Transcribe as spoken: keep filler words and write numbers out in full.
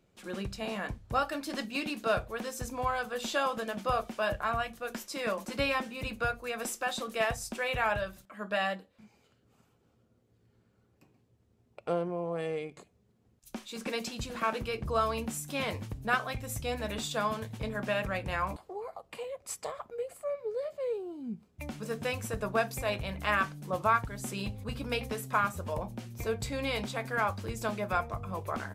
It's really tan. Welcome to the Beauty Book, where this is more of a show than a book, but I like books too. Today on Beauty Book, we have a special guest straight out of her bed. I'm awake. She's going to teach you how to get glowing skin. Not like the skin that is shown in her bed right now. The world can't stop me from living. With the thanks of the website and app, Lovocracy, we can make this possible. So tune in, check her out. Please don't give up hope on her.